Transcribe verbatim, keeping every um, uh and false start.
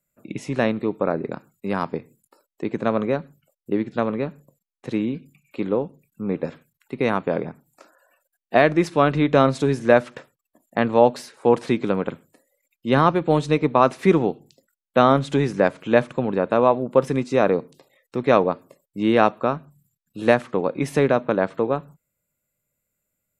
इसी लाइन के ऊपर आ जाएगा यहाँ पे। तो ये कितना बन गया, ये भी कितना बन गया, थ्री किलोमीटर। ठीक है, यहाँ पे आ गया। At this point he turns to his left and walks for three kilometre. यहाँ पे पहुँचने के बाद फिर वो turns to his left, left को मुड़ जाता है। अब आप ऊपर से नीचे आ रहे हो तो क्या होगा, ये आपका लेफ्ट होगा, इस साइड आपका लेफ्ट होगा